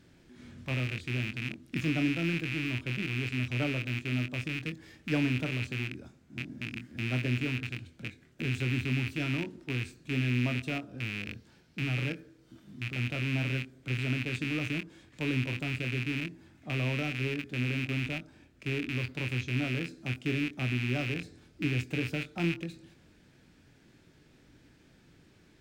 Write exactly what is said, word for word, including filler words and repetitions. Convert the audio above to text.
para el residente, ¿no? Y fundamentalmente tiene un objetivo, y es mejorar la atención al paciente y aumentar la seguridad en, en la atención que se les presta. El servicio murciano pues, tiene en marcha eh, una red, implantar una red precisamente de simulación por la importancia que tiene a la hora de tener en cuenta que los profesionales adquieren habilidades y destrezas antes